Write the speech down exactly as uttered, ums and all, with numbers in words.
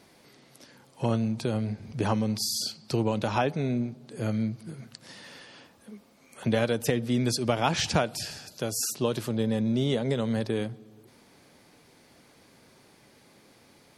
Und ähm, wir haben uns darüber unterhalten. Ähm, und er hat erzählt, wie ihn das überrascht hat, dass Leute, von denen er nie angenommen hätte,